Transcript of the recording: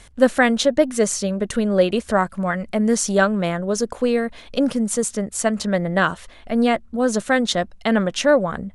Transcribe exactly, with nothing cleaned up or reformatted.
The friendship existing between Lady Throckmorton and this young man was a queer, inconsistent sentiment enough, and yet was a friendship, and a mature one.